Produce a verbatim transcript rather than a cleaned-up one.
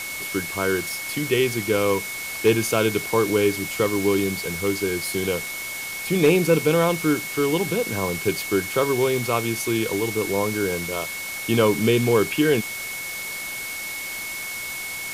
Pittsburgh Pirates. Two days ago, they decided to part ways with Trevor Williams and Jose Osuna. Two names that have been around for, for a little bit now in Pittsburgh. Trevor Williams, obviously, a little bit longer and, uh, you know, made more appearances.